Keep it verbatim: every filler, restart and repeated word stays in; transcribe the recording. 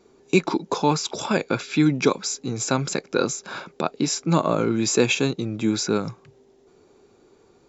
IT could cost quite A few jobs in some sectors but it's not A recession inducer